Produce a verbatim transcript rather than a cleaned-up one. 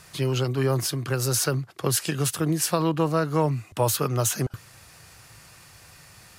urzędującym prezesem Polskiego Stronnictwa Ludowego, posłem na Sejm